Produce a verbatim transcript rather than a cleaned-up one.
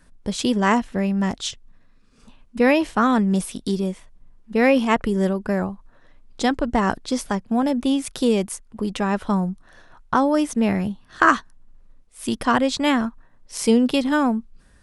but she laughed very much. Very fond, Missy Edith. Very happy little girl. Jump about just like one of these kids we drive home. Always merry. Ha! See cottage now. Soon get home.